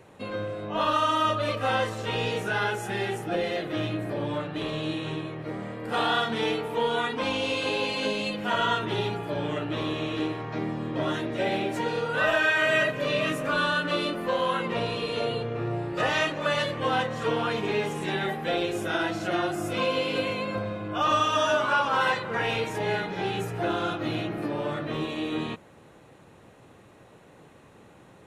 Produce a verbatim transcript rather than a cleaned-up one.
All because Jesus is living for me, coming for me, coming for me. One day to earth he's coming for me, and with what joy his dear face I shall see. Oh, how I praise him, he's coming for me.